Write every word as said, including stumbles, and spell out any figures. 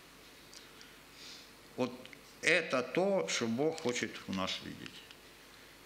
Вот это то, что Бог хочет у нас видеть.